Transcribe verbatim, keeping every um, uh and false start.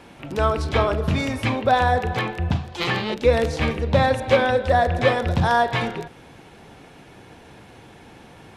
Now she's gonna feel so bad. I guess she's the best girl that you ever had.